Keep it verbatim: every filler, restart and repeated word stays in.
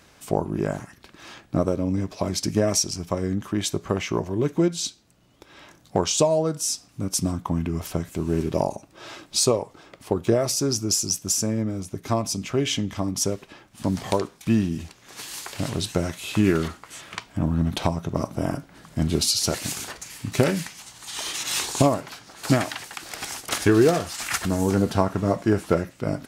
for React. Now that only applies to gases. If I increase the pressure over liquids or solids, that's not going to affect the rate at all. So for gases, this is the same as the concentration concept from part B. That was back here, and we're going to talk about that in just a second. Okay? All right. Now, here we are. Now we're going to talk about the effect that